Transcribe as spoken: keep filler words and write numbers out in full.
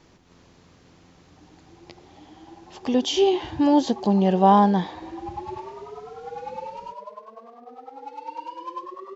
включи музыку нирвана